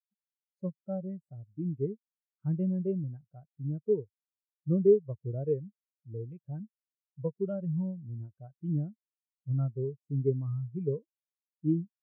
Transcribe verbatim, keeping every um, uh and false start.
ᱥᱚᱯᱛᱟᱨᱮ ᱥᱟᱛ ᱫᱤᱱ ᱜᱮ ᱦᱟᱸᱰᱮ ᱱᱟᱰᱮ ᱢᱮᱱᱟᱜ ᱠᱟᱜ ᱛᱤᱧᱟ ᱛᱚ ᱱᱚᱰᱮ ᱵᱟᱸᱠᱩᱲᱟ ᱨᱮᱢ ᱞᱟᱹᱭ ᱞᱮᱠᱷᱟᱱ ᱵᱟᱸᱠᱩᱲᱟ ᱨᱮᱦᱚᱸ ᱢᱮᱱᱟᱜ ᱠᱟᱜ ᱛᱤᱧᱟ ᱚᱱᱟ ᱫᱚ ᱥᱤᱸᱜᱮ ᱢᱟᱦᱟ ᱦᱤᱞᱳᱜ ᱤᱧ